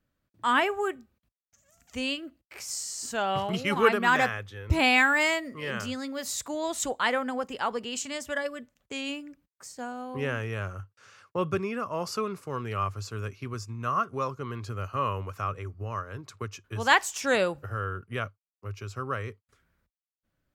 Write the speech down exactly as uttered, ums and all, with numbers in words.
I would think so. You would I'm imagine. Not a parent yeah. dealing with school, so I don't know what the obligation is, but I would think so. Yeah, yeah. Well, Bonita also informed the officer that he was not welcome into the home without a warrant, which is... Well, that's true. Her, yeah, which is her right.